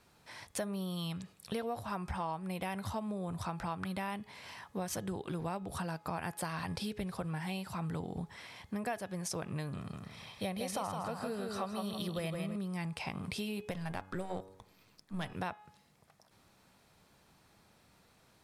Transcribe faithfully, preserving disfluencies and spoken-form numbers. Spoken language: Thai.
จะมีเรียกว่าความพร้อมในด้านข้อมูลความพร้อมในด้านวัสดุหรือว่าบุคลากรอาจารย์ที่เป็นคนมาให้ความรู้นั่นก็จะเป็นส่วนหนึ่งอย่างที่สองก็คือเขามีอีเวนต์มีงานแข่งที่เป็นระดับโลกเหมือนแบบ